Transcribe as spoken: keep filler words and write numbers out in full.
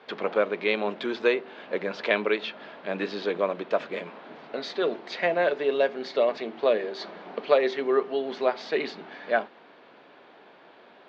to prepare the game on Tuesday against Cambridge, and this is going to be a tough game. And still, ten out of the eleven starting players are players who were at Wolves last season. Yeah.